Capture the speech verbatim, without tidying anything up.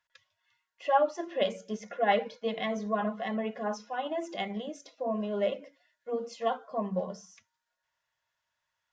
Trouser Press described them as one of America's finest and least formulaic roots rock combos.